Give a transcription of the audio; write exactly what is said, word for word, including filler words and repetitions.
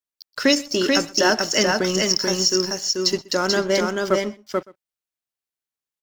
Christy, Christy abducts, abducts and brings, and brings Kasu, Kasu to Donovan, to Donovan for, for